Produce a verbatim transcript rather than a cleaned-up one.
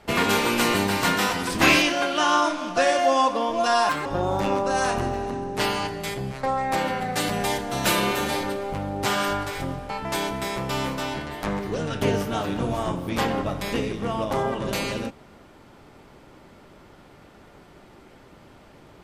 Sweet along, they walk on that, on that. Well, I guess now you know how I'm feeling about the day brought on.